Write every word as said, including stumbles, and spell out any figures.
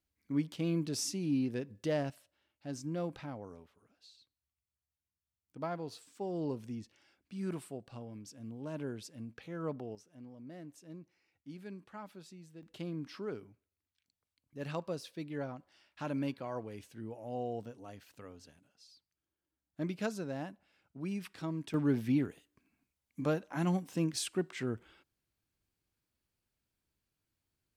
We came to see that death has no power over us. The Bible's full of these beautiful poems and letters and parables and laments and even prophecies that came true that help us figure out how to make our way through all that life throws at us. And because of that, we've come to revere it. But I don't think Scripture